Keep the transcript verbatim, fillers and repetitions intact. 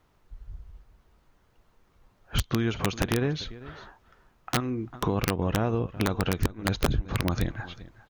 Estudios posteriores han corroborado la corrección de estas informaciones.